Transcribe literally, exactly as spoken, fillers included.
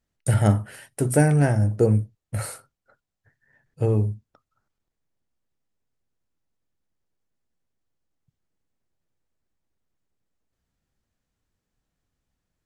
Ờ, thực ra là Tường. Ừ.